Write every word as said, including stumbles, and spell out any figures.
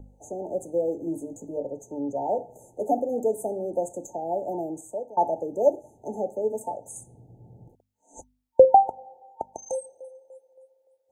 it's very easy to be able to change out. The company did send me this to try, and I'm so glad that they did, and hopefully this helps.